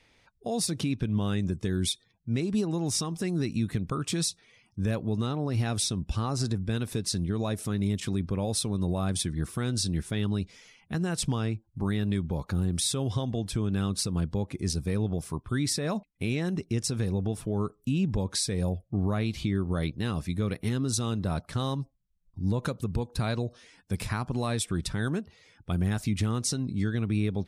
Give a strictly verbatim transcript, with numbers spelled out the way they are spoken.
Also keep in mind that there's maybe a little something that you can purchase that will not only have some positive benefits in your life financially, but also in the lives of your friends and your family. And that's my brand new book. I am so humbled to announce that my book is available for pre-sale and it's available for ebook sale right here, right now. If you go to amazon dot com, look up the book title, The Capitalized Retirement by Matthew Johnson, you're going to be able